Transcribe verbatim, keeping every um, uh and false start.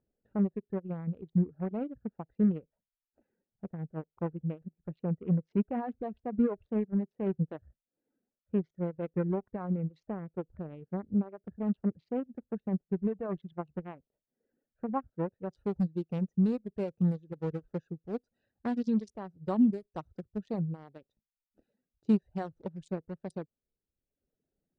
van de Victorianen is nu volledig gevaccineerd. Het aantal covid negentien patiënten in het ziekenhuis blijft stabiel op zevenhonderdzeventig. Gisteren werd de lockdown in de staat opgeheven nadat de grens van zeventig procent dubbele dosis was bereikt. Verwacht wordt dat volgend weekend meer beperkingen zullen worden versoepeld, aangezien de staat dan de tachtig procent nadert. Chief Health Officer professor